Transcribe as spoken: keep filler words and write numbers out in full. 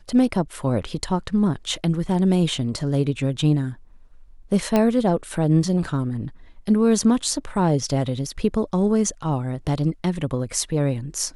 To make up for it, he talked much and with animation to Lady Georgina. They ferreted out friends in common, and were as much surprised at it as people always are at that inevitable experience.